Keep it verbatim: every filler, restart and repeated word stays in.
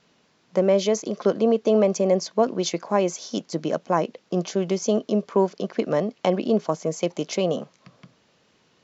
The measures include limiting maintenance work which requires heat to be applied, introducing improved equipment and reinforcing safety training.